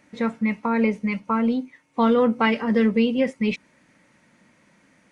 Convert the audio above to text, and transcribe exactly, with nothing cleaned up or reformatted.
of Nepal is Nepali, followed by other various nations.